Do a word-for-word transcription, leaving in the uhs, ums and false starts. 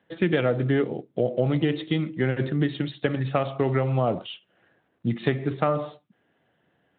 herhalde bir onu geçkin yönetim bilişim sistemi lisans programı vardır. Yüksek lisans